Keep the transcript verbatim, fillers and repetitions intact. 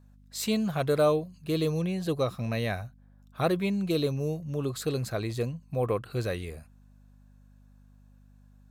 चीन हादोराव गेलेमुनि जौगाखांनाया हारबिन गेलेमु मुलुगसोलोंसालिजों मदद होजायो।